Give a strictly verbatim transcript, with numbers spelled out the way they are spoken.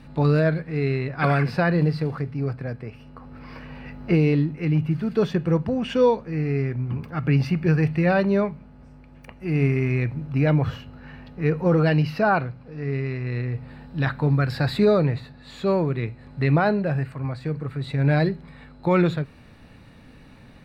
poder eh, avanzar en ese objetivo estratégico. El, el Instituto se propuso eh, a principios de este año, eh, digamos, eh, organizar eh, las conversaciones sobre demandas de formación profesional con los